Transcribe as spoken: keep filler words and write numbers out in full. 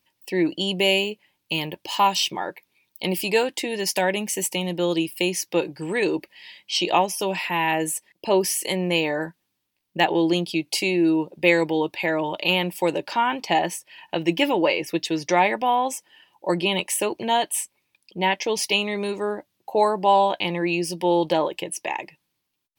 through eBay and Poshmark. And if you go to the Starting Sustainability Facebook group, she also has posts in there that will link you to Bearable Apparel and for the contest of the giveaways, which was dryer balls, organic soap nuts, natural stain remover, core ball, and reusable delicates bag.